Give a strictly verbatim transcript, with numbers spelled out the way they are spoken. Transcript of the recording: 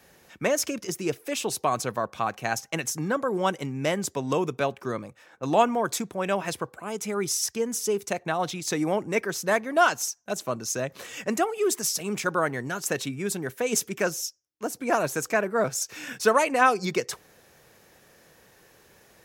Manscaped is the official sponsor of our podcast, and it's number one in men's below-the-belt grooming. The Lawnmower two point oh has proprietary skin-safe technology so you won't nick or snag your nuts. That's fun to say. And don't use the same trimmer on your nuts that you use on your face because, let's be honest, that's kind of gross. So right now, you get